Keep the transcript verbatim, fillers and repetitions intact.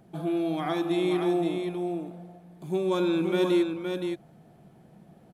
عديل هو الملك